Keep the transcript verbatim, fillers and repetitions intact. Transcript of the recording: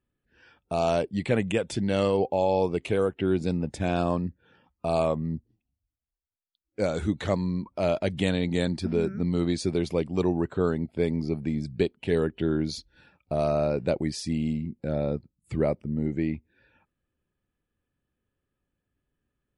Uh, you kind of get to know all the characters in the town, um, uh, who come, uh, again and again to the, mm-hmm. the movie. So there's like little recurring things of these bit characters, uh, that we see, uh, throughout the movie.